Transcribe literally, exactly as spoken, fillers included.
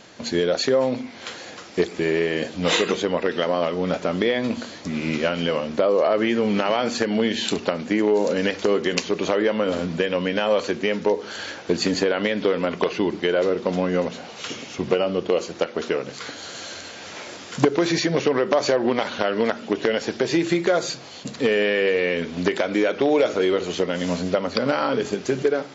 consideración. Este, nosotros hemos reclamado algunas también y han levantado. Ha habido un avance muy sustantivo en esto que nosotros habíamos denominado hace tiempo el sinceramiento del Mercosur, que era ver cómo íbamos superando todas estas cuestiones. Después hicimos un repaso a algunas, algunas cuestiones específicas eh, de candidaturas a diversos organismos internacionales, etcétera.